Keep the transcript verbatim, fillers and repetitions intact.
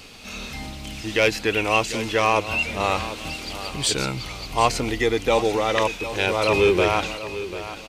You guys did an awesome job. Uh, it's awesome to get a double right off the, right off the bat.